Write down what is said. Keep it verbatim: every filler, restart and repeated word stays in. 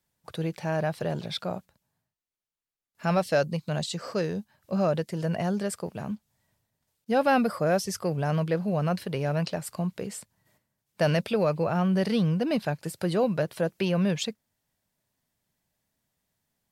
auktoritära föräldraskap. Han var född nittonhundratjugosju och hörde till den äldre skolan. Jag var ambitiös i skolan och blev hånad för det av en klasskompis. Denne plågoande ringde mig faktiskt på jobbet för att be om ursäkt.